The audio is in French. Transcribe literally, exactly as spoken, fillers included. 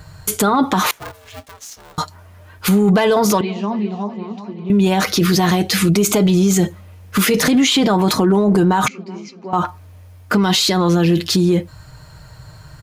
Parfois, vous balance dans les jambes une rencontre, une lumière qui vous arrête, vous déstabilise, vous fait trébucher dans votre longue marche au désespoir, comme un chien dans un jeu de quilles.